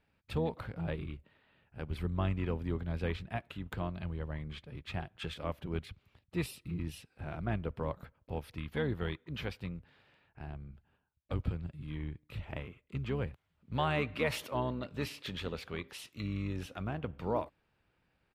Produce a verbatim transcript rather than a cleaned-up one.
talk. I, I was reminded of the organisation at KubeCon, and we arranged a chat just afterwards. This is uh, Amanda Brock of the very, very interesting um, Open U K. Enjoy. My guest on this Chinchilla Squeaks is Amanda Brock.